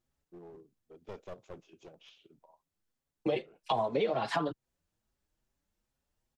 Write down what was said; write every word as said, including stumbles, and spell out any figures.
就能再当番茄酱吃吗？没哦，没有啦，他们